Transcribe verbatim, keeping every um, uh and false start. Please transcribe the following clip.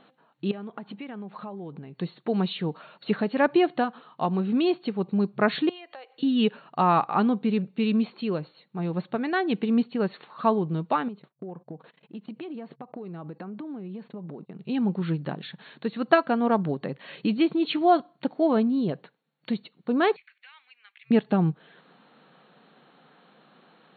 и оно, а теперь оно в холодной. То есть с помощью психотерапевта а, мы вместе, вот мы прошли это, и а, оно пере, переместилось, мое воспоминание переместилось в холодную память, в корку. И теперь я спокойно об этом думаю, и я свободен, и я могу жить дальше. То есть вот так оно работает. И здесь ничего такого нет. То есть, понимаете, когда мы, например, там